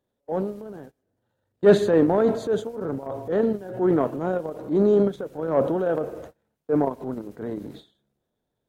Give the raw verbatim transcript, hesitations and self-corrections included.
on mõned, kes ei maitse surma, enne kui nad näevad inimese poja tulevat tema kuningriigis.